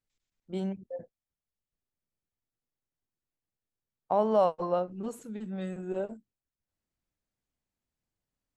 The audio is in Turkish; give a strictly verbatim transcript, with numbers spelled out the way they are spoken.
Bilmiyorum. Allah Allah. Nasıl bilmeyiz ya?